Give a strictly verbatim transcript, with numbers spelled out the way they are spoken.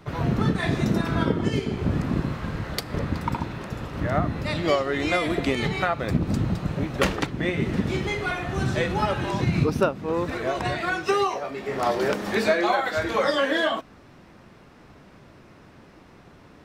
Put that shit down my feet. Yeah, you already know we getting it popping. We going big. Hey, what's up, fool? Yeah. Help me get my whip. This is our store.